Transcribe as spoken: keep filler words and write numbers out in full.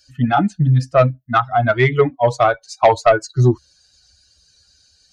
Finanzministern nach einer Regelung außerhalb des Haushalts gesucht.